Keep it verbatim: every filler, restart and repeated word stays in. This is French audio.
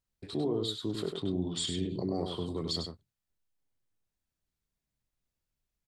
et tout, euh, ce que vous faites, ou c'est vraiment entre vous comme ça?